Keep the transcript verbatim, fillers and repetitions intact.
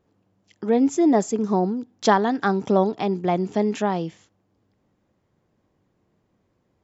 Renci Nursing Home, Jalan Angklong and Blandford Drive